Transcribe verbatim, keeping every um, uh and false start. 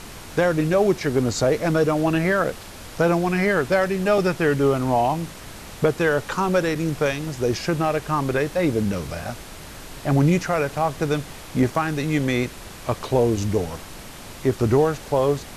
They already know what you're going to say, and they don't want to hear it. They don't want to hear it. They already know that they're doing wrong, but they're accommodating things they should not accommodate. They even know that. And when you try to talk to them, you find that you meet a closed door. If the door is closed,